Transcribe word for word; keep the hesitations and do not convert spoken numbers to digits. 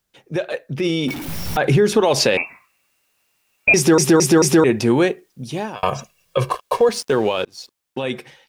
The, the uh, here's what I'll say. Is there, is there, is there, is there to do it? Yeah, of course there was. Like,